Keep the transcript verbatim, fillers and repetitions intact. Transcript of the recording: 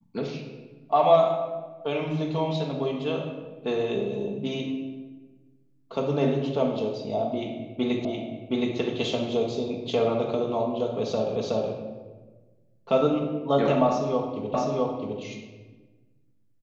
Ama önümüzdeki on sene boyunca e, bir kadın eli tutamayacaksın. Yani bir birliktelik yaşamayacaksın. Çevrende kadın olmayacak vesaire vesaire. Kadınla teması yok gibi düşün.